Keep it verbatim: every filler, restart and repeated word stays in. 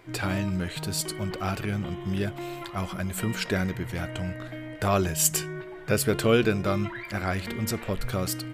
teilen möchtest und Adrian und mir auch eine fünf Sterne Bewertung dalässt. Das wäre toll, denn dann erreicht unser Podcast